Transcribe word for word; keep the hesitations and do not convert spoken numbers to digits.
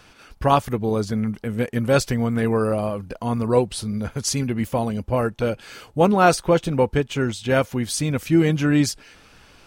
profitable as in investing when they were uh, on the ropes and it seemed to be falling apart. Uh, one last question about pitchers, Jeff. We've seen a few injuries.